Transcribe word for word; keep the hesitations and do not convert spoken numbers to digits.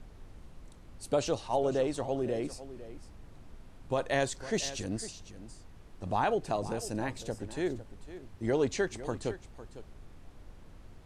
special holidays or holy days. But as Christians, the Bible tells us in Acts chapter two, the early church partook